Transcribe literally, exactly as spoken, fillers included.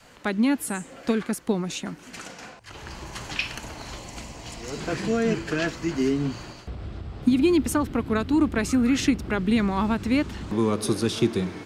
Подняться только с помощью. Вот такое каждый день. Евгений писал в прокуратуру, просил решить проблему, а в ответ... Был от соцзащиты